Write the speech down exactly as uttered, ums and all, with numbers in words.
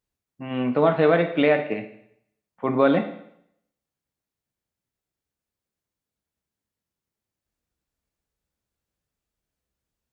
হুম, তোমার favourite player কে ফুটবলে?